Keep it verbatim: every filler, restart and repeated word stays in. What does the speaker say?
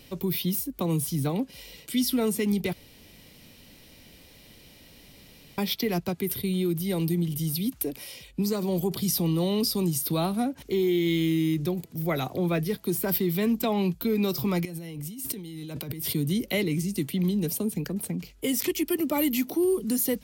Office pendant six ans, puis sous l'enseigne Hyper acheté la papeterie Audi en deux mille dix-huit. Nous avons repris son nom, son histoire. Et donc voilà, on va dire que ça fait vingt ans que notre magasin existe, mais la papeterie Audi, elle, existe depuis mille neuf cent cinquante-cinq. Est-ce que tu peux nous parler du coup de cette